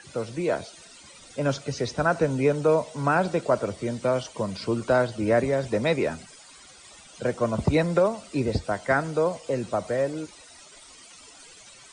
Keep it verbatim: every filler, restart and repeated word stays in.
estos días, en los que se están atendiendo más de cuatrocientas consultas diarias de media, reconociendo y destacando el papel